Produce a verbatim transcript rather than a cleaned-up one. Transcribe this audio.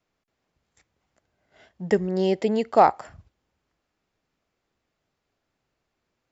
да мне это никак